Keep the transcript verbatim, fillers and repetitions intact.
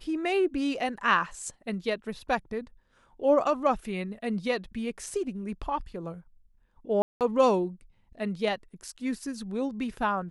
He may be an ass and yet respected, or a ruffian and yet be exceedingly popular, or a rogue and yet excuses will be found